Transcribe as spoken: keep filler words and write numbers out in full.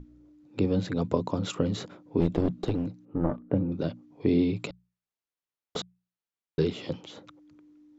Given Singapore constraints, we do think not think that we can relations.